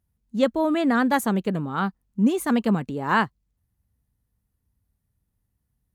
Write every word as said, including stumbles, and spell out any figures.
எப்பவுமே நான் தான் சமைக்கணுமா? நீ சமைக்க மாட்டியா?